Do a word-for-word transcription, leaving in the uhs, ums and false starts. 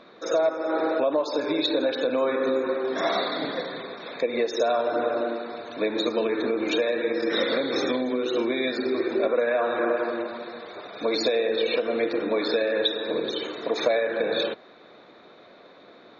Pela nossa vista nesta noite, criação, lemos uma leitura do Gênesis, lemos duas, do Êxodo, Abraão, Moisés, o chamamento de Moisés, depois profetas.